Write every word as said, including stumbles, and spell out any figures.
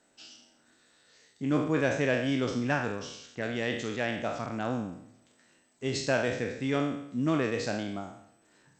Y no puede hacer allí los milagros que había hecho ya en Cafarnaúm. Esta decepción no le desanima.